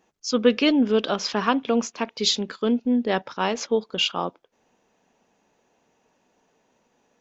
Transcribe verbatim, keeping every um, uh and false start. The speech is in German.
Zu Beginn wird aus verhandlungstaktischen Gründen der Preis hochgeschraubt.